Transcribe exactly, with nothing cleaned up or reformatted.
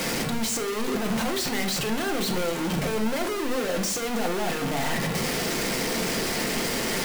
You see, the postmaster knows me and never would send a letter back.